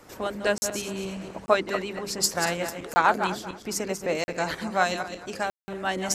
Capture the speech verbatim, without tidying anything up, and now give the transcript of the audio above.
von dass die heute die Busse streiken, gar nicht, ein bisschen Ärger, weil ich habe meine